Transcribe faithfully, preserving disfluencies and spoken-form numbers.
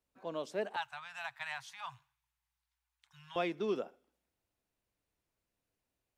conocer a través de la creación. No hay duda.